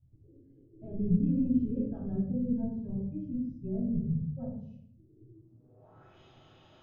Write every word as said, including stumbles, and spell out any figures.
Elle est dirigée par la Fédération égyptienne de squash.